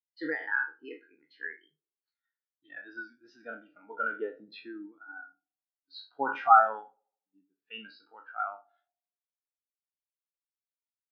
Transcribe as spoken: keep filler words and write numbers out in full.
to reality of prematurity. Yeah, this is this is going to be fun. We're going to get into um, the support trial, the famous support trial.